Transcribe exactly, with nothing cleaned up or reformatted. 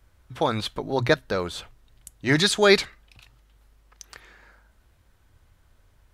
ones, but we'll get those. You just wait.